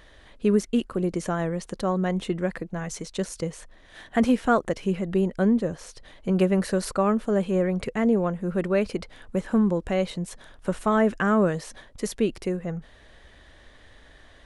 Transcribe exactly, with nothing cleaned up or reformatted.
He was equally desirous that all men should recognise his justice, and he felt that he had been unjust in giving so scornful a hearing to anyone who had waited with humble patience for five hours to speak to him.